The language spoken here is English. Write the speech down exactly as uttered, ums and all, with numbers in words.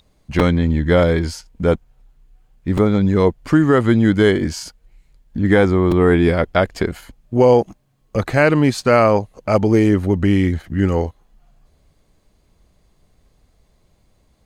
joining you guys that even on your pre-revenue days, you guys were already a- active. Well, Academy style, I believe, would be, you know,